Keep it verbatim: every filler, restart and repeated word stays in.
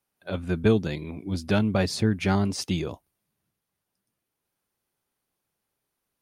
of the building was done by Sir John Steele.